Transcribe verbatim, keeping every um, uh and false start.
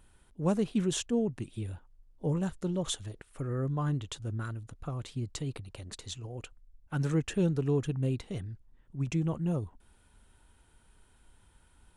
Whether he restored the ear or left the loss of it for a reminder to the man of the part he had taken against his Lord, and the return the Lord had made him, we do not know.